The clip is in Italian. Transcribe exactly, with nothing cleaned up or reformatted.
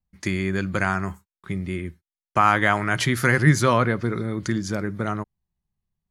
del brano, quindi paga una cifra irrisoria per utilizzare il brano.